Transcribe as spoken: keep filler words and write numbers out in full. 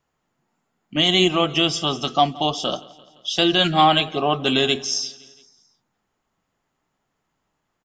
Mary Rodgers was the composer; Sheldon Harnick wrote the lyrics.